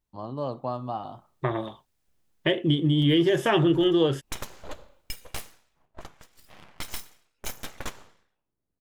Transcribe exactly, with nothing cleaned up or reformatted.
怎么乐观吧？啊，哎，你你原先上份工作是